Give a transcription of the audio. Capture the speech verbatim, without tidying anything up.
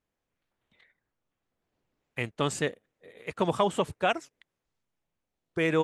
Entonces, es como House of Cards, pero